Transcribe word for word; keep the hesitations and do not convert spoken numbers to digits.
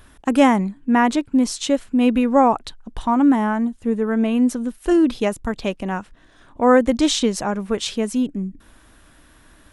Again, magic mischief may be wrought upon a man through the remains of the food he has partaken of, or the dishes out of which he has eaten.